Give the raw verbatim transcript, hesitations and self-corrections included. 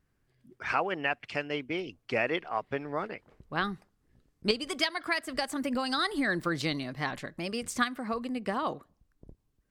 How inept can they be? Get it up and running. Well, maybe the Democrats have got something going on here in Virginia, Patrick. Maybe it's time for Hogan to go.